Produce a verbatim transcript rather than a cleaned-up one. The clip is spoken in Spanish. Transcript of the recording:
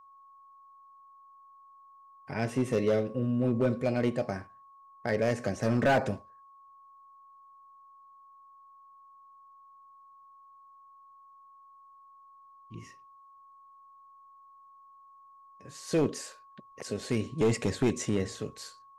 Ah, sí, sería un muy buen plan ahorita para ir a descansar un rato. Y Suits, eso sí, yo es que Suits sí es Suits.